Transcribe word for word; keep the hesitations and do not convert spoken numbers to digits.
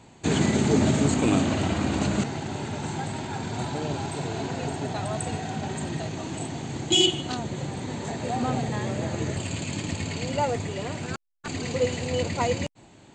చూసుకున్నాను. ఇలా వచ్చిన ఇప్పుడు ఇది మీరు ఫైల్